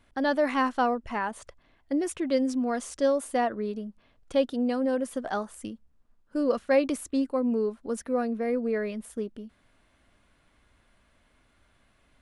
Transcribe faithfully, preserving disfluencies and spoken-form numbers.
Another half hour passed, and Mister Dinsmore still sat reading, taking no notice of Elsie, who, afraid to speak or move, was growing very weary and sleepy.